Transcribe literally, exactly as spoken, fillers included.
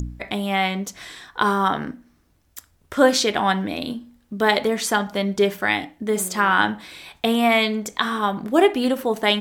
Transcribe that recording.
and um, push it on me. But there's something different this time. And um, what a beautiful thing